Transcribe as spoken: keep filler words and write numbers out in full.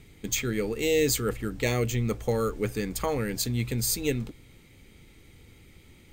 material is, or if you're gouging the part within tolerance. And you can see in